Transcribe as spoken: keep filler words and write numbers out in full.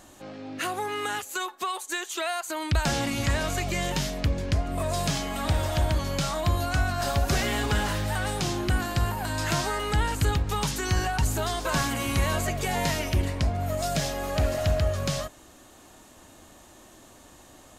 How am I supposed to trust somebody else again? Oh no, no. Where am I? How am I? How am I supposed to love somebody else again?